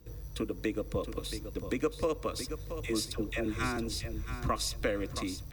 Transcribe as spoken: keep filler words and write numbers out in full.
to the bigger purpose. The bigger purpose is to enhance prosperity